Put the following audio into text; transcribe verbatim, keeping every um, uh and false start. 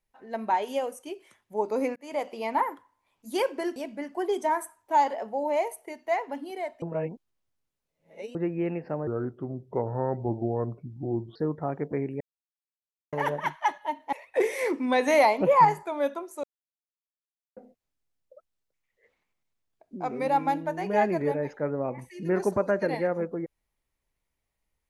लंबाई है उसकी, वो तो हिलती रहती है ना। ये बिल ये बिल्कुल ही जहाँ स्तर वो है स्थित है वहीं रहती भाई है। मुझे ये नहीं समझ भाई, तुम कहाँ भगवान की गोद से उठा के पहेलियां मजे आएंगे आज तुम्हें, तुम सो... अब मेरा मन पता है क्या कर रहा है, इसका जवाब मेरे को पता चल गया, मेरे को